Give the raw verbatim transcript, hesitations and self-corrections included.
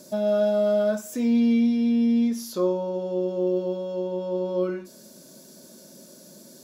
La, si, sol.